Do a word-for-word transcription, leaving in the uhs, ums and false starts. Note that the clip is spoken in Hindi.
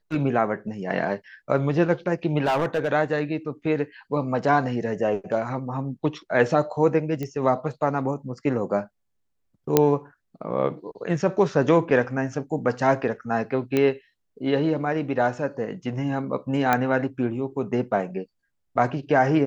कोई मिलावट नहीं आया है। और मुझे लगता है कि मिलावट अगर आ जाएगी तो फिर वह मजा नहीं रह जाएगा, हम हम कुछ ऐसा खो देंगे जिसे वापस पाना बहुत मुश्किल होगा। तो अ, इन सबको सजो के रखना, इन सबको बचा के रखना है, क्योंकि यही हमारी विरासत है जिन्हें हम अपनी आने वाली पीढ़ियों को दे पाएंगे। बाकी क्या ही